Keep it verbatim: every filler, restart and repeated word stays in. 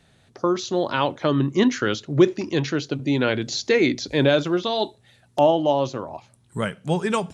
personal outcome and interest with the interest of the United States. And as a result, all laws are off. Right. Well, you know,